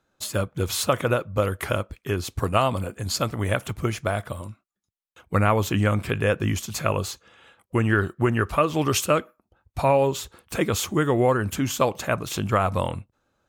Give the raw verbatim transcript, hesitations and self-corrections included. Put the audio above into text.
concept of suck it up, buttercup is predominant and something we have to push back on. When I was a young cadet, they used to tell us, when you're when you're puzzled or stuck, pause, take a swig of water and two salt tablets and drive on.